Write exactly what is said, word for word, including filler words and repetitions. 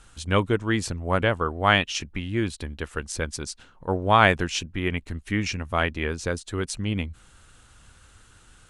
There's no good reason whatever why it should be used in different senses, or why there should be any confusion of ideas as to its meaning.